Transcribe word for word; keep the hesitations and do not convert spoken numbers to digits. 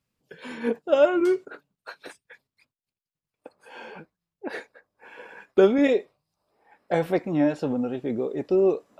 Aduh. Tapi efeknya sebenarnya Vigo itu